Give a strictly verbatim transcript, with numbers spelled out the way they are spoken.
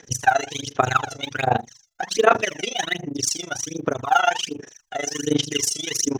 estrada que a gente parava também para tirar a pedrinha, né, de cima, assim, para baixo. Aí às vezes a gente descia, assim,